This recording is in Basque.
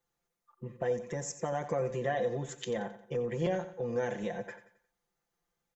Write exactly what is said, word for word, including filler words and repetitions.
Baitezpadakoak dira eguzkia, euria, ongarriak.